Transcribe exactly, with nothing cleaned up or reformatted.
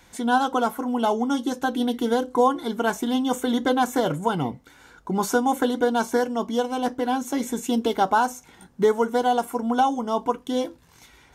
Relacionada con la Fórmula uno y esta tiene que ver con el brasileño Felipe Nasser. Bueno, como sabemos, Felipe Nasser no pierde la esperanza y se siente capaz de volver a la Fórmula uno porque